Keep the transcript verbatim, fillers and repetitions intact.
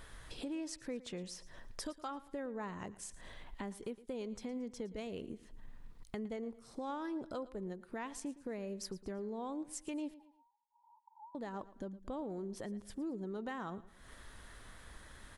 Hideous creatures took off their rags as if they intended to bathe, and then clawing open the grassy graves with their long, skinny fingers, pulled out the bones and threw them about.